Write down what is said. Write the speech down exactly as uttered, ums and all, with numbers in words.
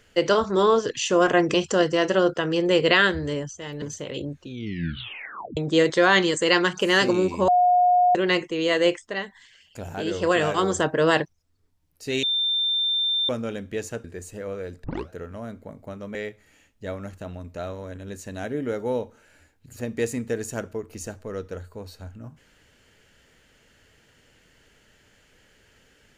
De todos modos, yo arranqué esto de teatro también de grande, o sea, no sé, veinte, veintiocho años, era más que nada como un hobby, Sí, era una actividad extra, y dije, claro, bueno, vamos claro. a probar. Sí, cuando le empieza el deseo del teatro, ¿no? En cu- cuando me, ya uno está montado en el escenario y luego se empieza a interesar por quizás por otras cosas, ¿no?